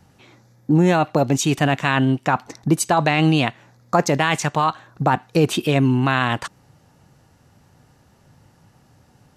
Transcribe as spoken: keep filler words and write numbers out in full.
เมื่อเปิดบัญชีธนาคารกับ Digital Bank เนี่ยก็จะได้เฉพาะบัตร เอ ที เอ็ม มา